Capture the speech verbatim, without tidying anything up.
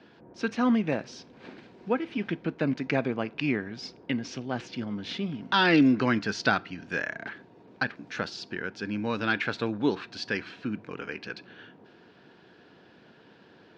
So tell me this. What if you could put them together like gears in a celestial machine? I'm going to stop you there. I don't trust spirits any more than I trust a wolf to stay food motivated.